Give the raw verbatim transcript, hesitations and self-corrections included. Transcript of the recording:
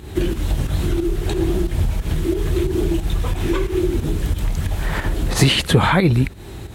Sich zu heiligen